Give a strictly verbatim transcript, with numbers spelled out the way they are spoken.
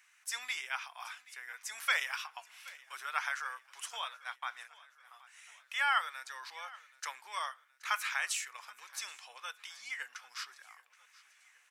经历也好啊，这个经费也好，我觉得还是不错的在画面上啊。第二个呢，就是说整个它采取了很多镜头的第一人称视角，